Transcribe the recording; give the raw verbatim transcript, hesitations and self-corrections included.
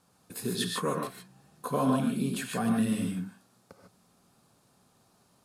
with his crook calling each by name.